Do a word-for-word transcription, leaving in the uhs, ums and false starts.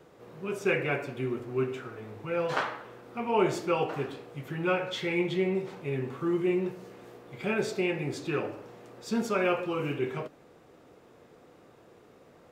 What's that got to do with wood turning? Well, I've always felt that if you're not changing and improving, you're kind of standing still. Since I uploaded a couple